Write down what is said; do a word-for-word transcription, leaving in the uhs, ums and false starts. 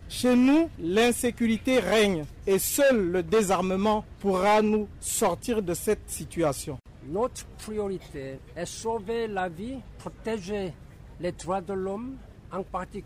Chez nous, l'insécurité règne et seul le désarmement pourra nous sortir de cette situation. Notre priorité est sauver la vie, protéger les droits de l'homme, en particulier